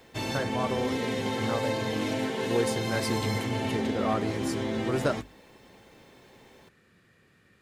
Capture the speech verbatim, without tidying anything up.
type model and how they can voice and message and communicate to their audience. And what is that